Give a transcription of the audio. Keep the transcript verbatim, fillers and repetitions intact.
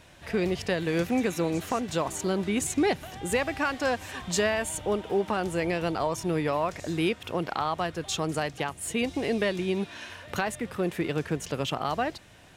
König der Löwen, gesungen von Jocelyn B. Smith. Sehr bekannte Jazz- und Opernsängerin aus New York, lebt und arbeitet schon seit Jahrzehnten in Berlin. Preisgekrönt für ihre künstlerische Arbeit.